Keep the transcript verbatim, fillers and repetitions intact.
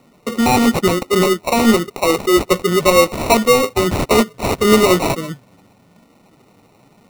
its management in these payment cases that involve federal and state discrimination.